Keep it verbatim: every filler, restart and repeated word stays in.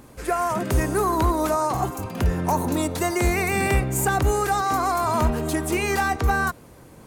جات نورا آخ میدلی صبورا که تیرت